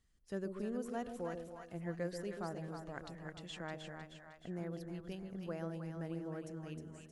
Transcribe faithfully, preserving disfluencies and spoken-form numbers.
So the queen was led forth, and her ghostly father was brought to her to shrive her, and there was weeping and wailing of many lords and ladies.